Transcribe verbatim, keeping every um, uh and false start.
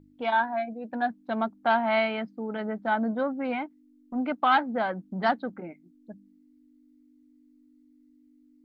क्या है जो इतना चमकता है, या सूरज या चांद जो भी है, उनके पास जा जा चुके हैं।